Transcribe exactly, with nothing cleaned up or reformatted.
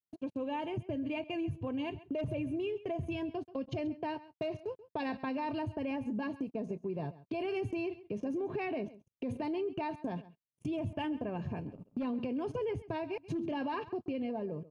nuestros hogares tendría que disponer de seis mil trescientos ochenta pesos para pagar las tareas básicas de cuidado. Quiere decir que esas mujeres que están en casa sí están trabajando. Y aunque no se les pague, su trabajo tiene valor.